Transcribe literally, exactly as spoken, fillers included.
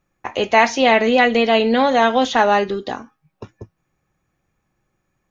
eta Asia erdialderaino dago zabalduta.